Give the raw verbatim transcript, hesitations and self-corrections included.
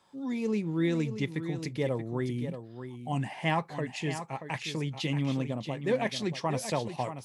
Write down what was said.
really, really, really difficult really to get difficult a read, get a read on how coaches on how are coaches actually are genuinely going to play. They're actually trying to sell hope.